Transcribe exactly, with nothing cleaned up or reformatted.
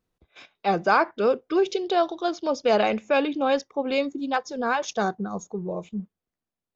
Er sagte, durch den Terrorismus werde ein völlig neues Problem für die Nationalstaaten aufgeworfen.